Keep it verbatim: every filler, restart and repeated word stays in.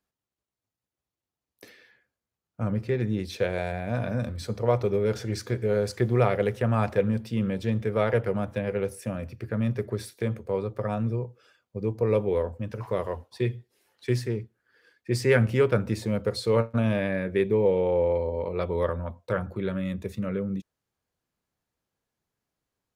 Ah, Michele dice: "Eh, eh, mi son trovato a dover srische ehm, schedulare le chiamate al mio team e gente varia per mantenere relazioni. Tipicamente questo tempo pausa pranzo o dopo il lavoro, mentre corro." Sì, sì, sì. Sì, sì, anch'io tantissime persone vedo lavorano tranquillamente fino alle undici.